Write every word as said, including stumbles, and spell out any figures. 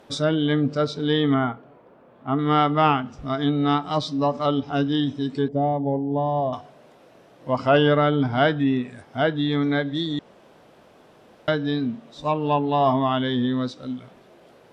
وسلم تسليما. أما بعد، فإن أصدق الحديث كتاب الله، وخير الهدي هدي نبي صلى الله عليه وسلم،